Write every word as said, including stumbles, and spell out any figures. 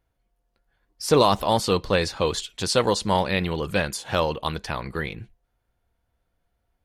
Silloth also plays host to several small annual events held on the town green.